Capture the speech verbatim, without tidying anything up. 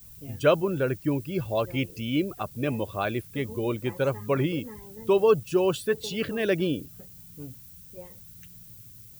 जब उन लड़कियों की हॉकी टीम अपने मुखालिफ के गोल की तरफ बढ़ी तो वो जोश से चीखने लगीं।